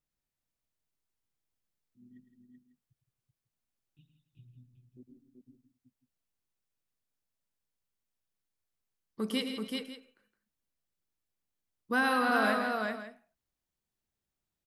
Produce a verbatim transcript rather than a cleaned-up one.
Ok, ok. Ouais, ouais, ouais, ouais, ouais. Ouais.